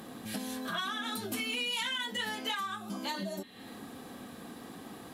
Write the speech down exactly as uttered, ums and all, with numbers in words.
I'm the underdog. I love